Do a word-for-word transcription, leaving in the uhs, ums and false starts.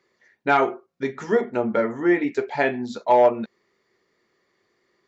Now, the group number really depends on